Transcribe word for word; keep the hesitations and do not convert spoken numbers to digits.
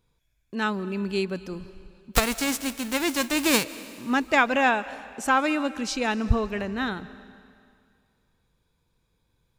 ನಾವು ನಿಮಗೆ ಇವತ್ತು ಪರಿಚಯಿಸಲಿಕ್ಕಿದ್ದೇವೆ. ಜೊತೆಗೆ ಮತ್ತೆ ಅವರ ಸಾವಯವ ಕೃಷಿಯ ಅನುಭವಗಳನ್ನು